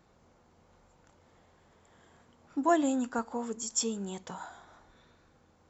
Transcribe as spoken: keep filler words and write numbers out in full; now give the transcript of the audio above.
более никакого детей нету